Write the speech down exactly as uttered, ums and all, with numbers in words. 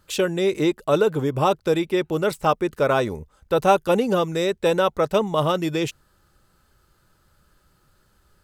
સર્વેક્ષણને એક અલગ વિભાગ તરીકે પુનર્સ્થાપિત કરાયું તથા કનિંઘહામને તેના પ્રથમ મહાનિદેશક